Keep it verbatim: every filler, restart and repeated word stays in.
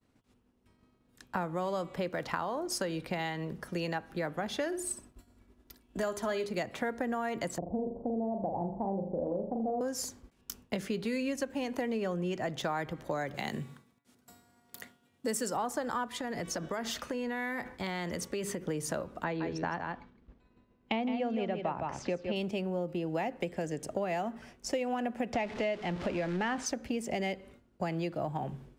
a roll of paper towels so you can clean up your brushes. They'll tell you to get Turpenoid. It's a paint thinner, but I'm trying to stay away from those. If you do use a paint thinner, you'll need a jar to pour it in. This is also an option. It's a brush cleaner and it's basically soap. I use, I use that. that. And, and you'll, you'll need, a, need box. a box. Your painting will be wet because it's oil, so you want to protect it and put your masterpiece in it when you go home.